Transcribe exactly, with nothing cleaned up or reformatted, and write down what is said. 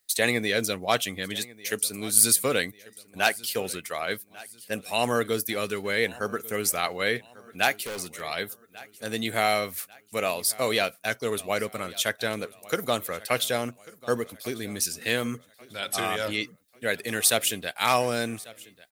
standing in the end zone watching him. He just trips and loses his footing, and that kills a drive. Then Palmer goes the other way, and Herbert throws that way, and that kills a drive. And then you have, what else? Oh, yeah, Eckler was wide open on a check down that could have gone for a touchdown. Herbert completely misses him. That too, yeah. Um, he, right, the interception to Allen.